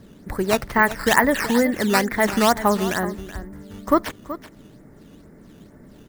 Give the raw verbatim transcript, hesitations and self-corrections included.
Projekttag für alle Schulen im Landkreis Nordhausen an. Kurz